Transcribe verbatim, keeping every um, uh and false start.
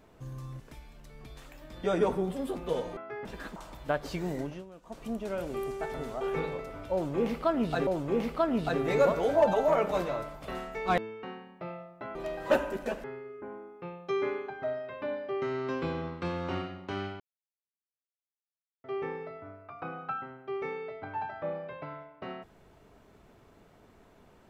야, 야, 오줌 쌌다. 나 지금 오줌을 커피인 줄 알고 이렇게 닦은 거야? 어, 왜 헷갈리지? 아니, 어, 왜 헷갈리지? 아니, 내가 너가, 너가 알 거 아니야. 아니.